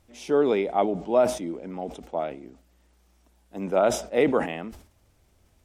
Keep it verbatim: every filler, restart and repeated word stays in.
surely I will bless you and multiply you. And thus Abraham,